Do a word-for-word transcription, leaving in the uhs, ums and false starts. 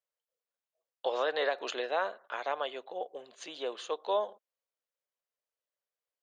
Oden erakusle da Aramaioko Untzilla auzoko